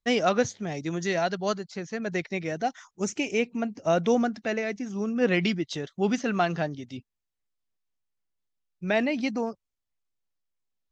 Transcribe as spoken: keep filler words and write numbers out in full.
नहीं, अगस्त में आई थी, मुझे याद है बहुत अच्छे से, मैं देखने गया था। उसके एक मंथ दो मंथ पहले आई थी जून में रेडी पिक्चर, वो भी सलमान खान की थी। मैंने ये दो